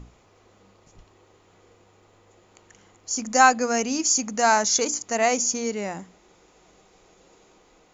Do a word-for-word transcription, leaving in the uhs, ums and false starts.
всегда говори всегда шесть вторая серия